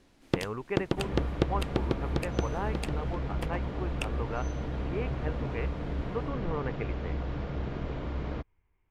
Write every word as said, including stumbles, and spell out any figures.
তেওঁলোকে দেখোন মই সৰু থাকোঁতে সদায় খেলা মোৰ আটাইতকৈ ভাল লগা সেই খেলটোকে নতুন ধৰণে খেলিছে।